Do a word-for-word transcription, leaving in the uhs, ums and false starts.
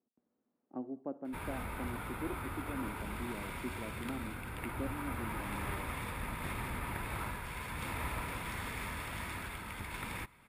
Algú pot pensar que en el futur possiblement canvia el cicle econòmic i tornen a vindre millor.